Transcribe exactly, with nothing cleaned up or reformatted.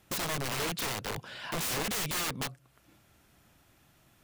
사람이라 할지라도 원래 이게 막